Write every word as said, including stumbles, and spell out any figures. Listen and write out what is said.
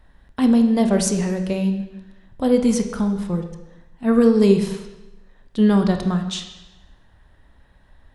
I might never see her again, but it is a comfort, a relief to know that much.